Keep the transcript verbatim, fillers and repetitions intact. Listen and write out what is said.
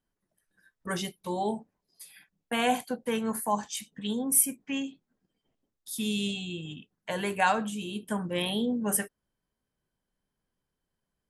projetor. Perto tem o Forte Príncipe, que é legal de ir também. Você